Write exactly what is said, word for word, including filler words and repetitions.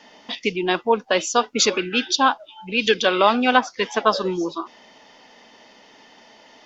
Di una folta e soffice pelliccia grigio-giallognola screziata sul muso.